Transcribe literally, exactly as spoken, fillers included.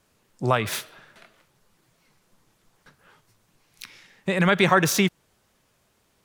life. And it might be hard to see